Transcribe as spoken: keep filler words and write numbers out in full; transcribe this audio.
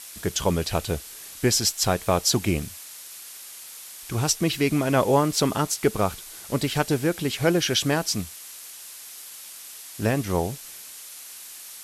getrommelt hatte, bis es Zeit war zu gehen. »Du hast mich wegen meiner Ohren zum Arzt gebracht, und ich hatte wirklich höllische Schmerzen.« »Landro«,